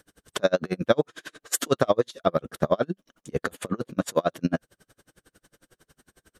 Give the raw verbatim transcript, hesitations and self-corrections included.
ተገኝተው ስጦታዎች አበርክተዋል። የከፈሉት መስዋዕትነት